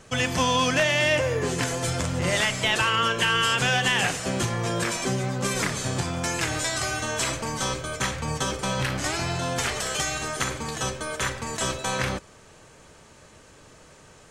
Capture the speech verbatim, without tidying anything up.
Fuli fuli, lette vanna böyle.